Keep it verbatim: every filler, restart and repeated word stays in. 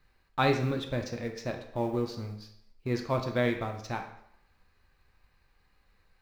Eyes are much better except Paul Wilson's. He has caught a very bad attack.